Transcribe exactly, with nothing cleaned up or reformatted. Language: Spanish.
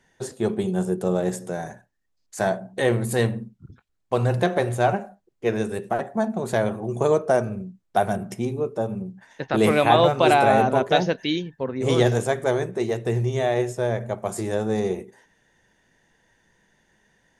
Pues, ¿qué opinas de toda esta? O sea, eh, se- ponerte a pensar que desde Pac-Man, o sea, un juego tan, tan antiguo, tan Está lejano programado a nuestra para adaptarse época, a ti, por y ya Dios. exactamente, ya tenía esa capacidad de,